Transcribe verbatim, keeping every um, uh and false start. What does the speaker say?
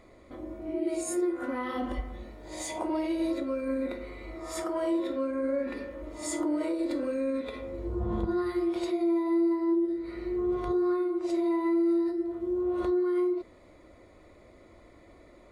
Mister Crab, Squidward, Squidward, Squidward, Plankton, Plankton, Plankton.